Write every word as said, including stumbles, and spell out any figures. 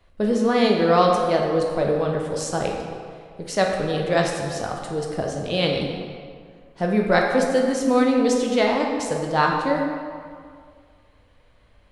But his languor altogether was quite a wonderful sight, except when he addressed himself to his cousin Annie. "Have you breakfasted this morning, Mister Jack?" said the doctor.